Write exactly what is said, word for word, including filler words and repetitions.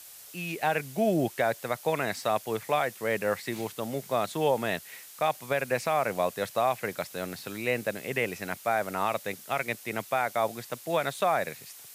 I R G U-käyttävä kone saapui Flight Radar-sivuston mukaan Suomeen Cape Verde saarivaltiosta Afrikasta, jonne se oli lentänyt edellisenä päivänä Argentiinan pääkaupungista Buenos Airesista.